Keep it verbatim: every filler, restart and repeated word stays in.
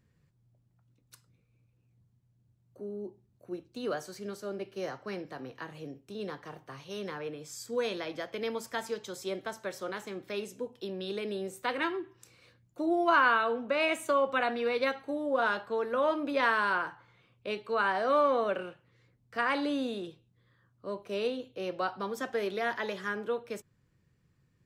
Curitiba, eso sí no sé dónde queda, cuéntame. Argentina, Cartagena, Venezuela, y ya tenemos casi ochocientas personas en Facebook y mil en Instagram. Cuba, un beso para mi bella Cuba. Colombia, Ecuador, Cali. Ok, eh, va, vamos a pedirle a Alejandro que